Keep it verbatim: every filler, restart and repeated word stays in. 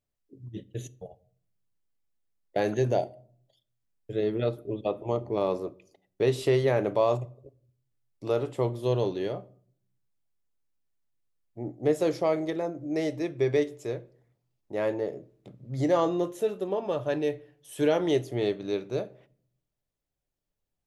Bitti süre. Bence de süreyi biraz uzatmak lazım. Ve şey yani bazıları çok zor oluyor. M- Mesela şu an gelen neydi? Bebekti. Yani yine anlatırdım ama hani sürem yetmeyebilirdi.